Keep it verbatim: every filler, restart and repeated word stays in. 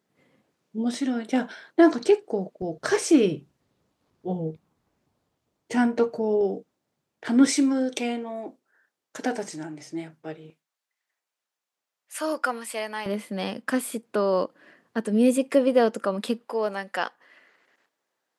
面白い。じゃあ、なんか結構こう歌詞をちゃんとこう楽しむ系の方たちなんですね、やっぱり。そうかもしれないですね。歌詞と、あとミュージックビデオとかも結構なんか